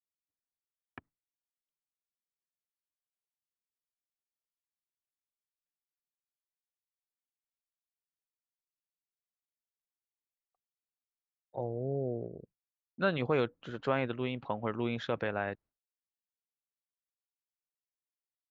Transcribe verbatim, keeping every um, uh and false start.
哦，那你会有就是专业的录音棚或者录音设备来？